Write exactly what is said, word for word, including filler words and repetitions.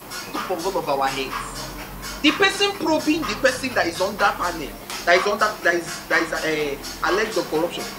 top of all of our heads. The person probing the person that is on that panel, that is on that, that is, that is uh, alleged of corruption,